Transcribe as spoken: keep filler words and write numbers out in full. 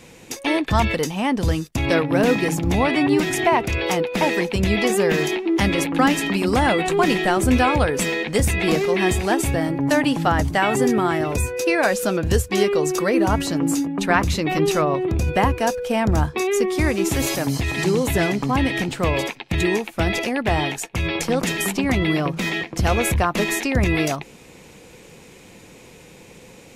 and confident handling, the Rogue is more than you expect and everything you deserve, and is priced below twenty thousand dollars. This vehicle has less than thirty-five thousand miles. Here are some of this vehicle's great options: traction control, backup camera, security system, dual zone climate control, dual front airbags, tilt steering wheel, telescopic steering wheel,